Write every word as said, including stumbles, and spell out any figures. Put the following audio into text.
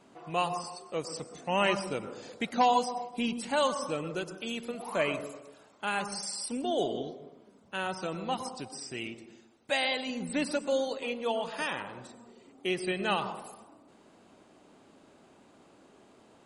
must have surprised them, because he tells them that even faith as small as a mustard seed, barely visible in your hand, is enough.